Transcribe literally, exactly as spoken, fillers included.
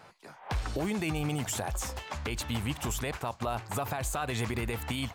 Oyun deneyimini yükselt. H P Victus Laptop'la zafer sadece bir hedef değil,